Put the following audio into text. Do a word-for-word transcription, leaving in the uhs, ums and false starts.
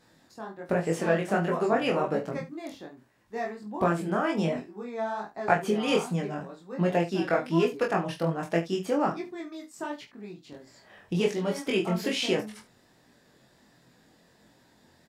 Профессор Александров говорил об этом. Познание отелеснено. Мы такие, как есть, потому что у нас такие тела. Если мы встретим существ,